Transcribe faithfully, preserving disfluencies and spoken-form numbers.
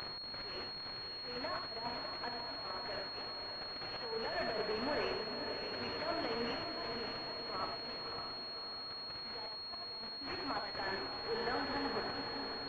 Solar डर्बीमुळे विषम लैंगिक मानकांचे उल्लंघन होते.